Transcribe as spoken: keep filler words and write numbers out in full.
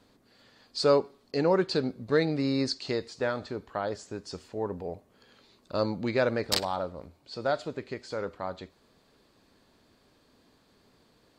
So in order to bring these kits down to a price that's affordable, um, we got to make a lot of them. So that's what the Kickstarter project